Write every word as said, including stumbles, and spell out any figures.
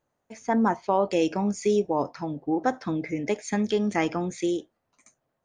生物科技公司和同股不同權的新經濟公司